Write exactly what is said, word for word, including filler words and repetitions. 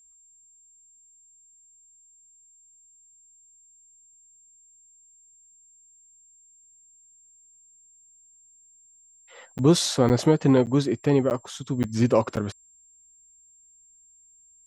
بص، انا سمعت ان الجزء التاني بقى قصته بتزيد اكتر بس.